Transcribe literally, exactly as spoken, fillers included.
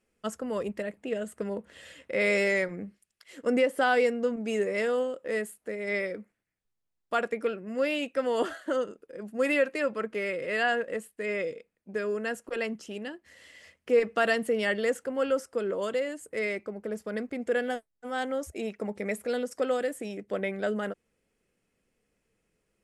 más como interactivas, como em, un día estaba viendo un video, este, particul- muy como, muy divertido porque era, este, de una escuela en China que para enseñarles como los colores, eh, como que les ponen pintura en las manos y como que mezclan los colores y ponen las manos